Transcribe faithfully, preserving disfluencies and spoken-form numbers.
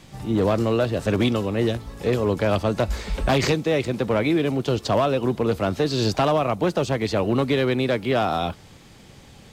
y llevárnoslas y hacer vino con ellas, ¿eh? O lo que haga falta. Hay gente, hay gente por aquí, vienen muchos chavales, grupos de franceses, está la barra puesta, o sea que si alguno quiere venir aquí a...